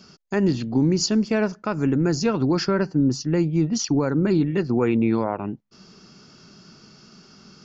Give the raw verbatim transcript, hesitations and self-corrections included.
Anezgum-is amek ara tqabel Maziɣ d wacu ara temmeslay yid-s war ma yella d wayen yuɛren.